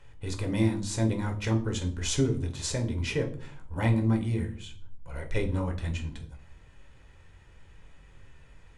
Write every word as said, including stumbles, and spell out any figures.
His command sending out jumpers in pursuit of the descending ship rang in my ears, but I paid no attention to them.